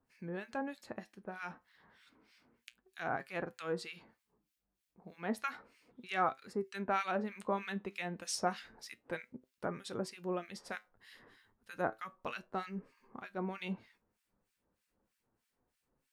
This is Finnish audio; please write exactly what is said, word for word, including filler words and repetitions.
myöntänyt, että tämä ää, kertoisi huumeista. Ja sitten täällä esimerkiksi kommenttikentässä sitten tämmöisellä sivulla, missä tätä kappaletta on aika moni